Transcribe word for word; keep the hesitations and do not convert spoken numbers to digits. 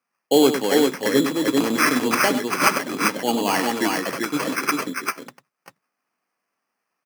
Oratory eventually became a single subject in the formalized pre-execution system.